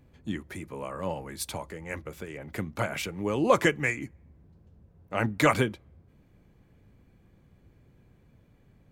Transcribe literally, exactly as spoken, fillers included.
You people are always talking empathy and compassion. Well, look at me! I'm gutted.